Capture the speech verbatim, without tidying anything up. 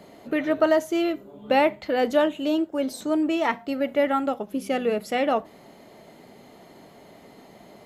P P P B E T result link will soon be activated on the official website of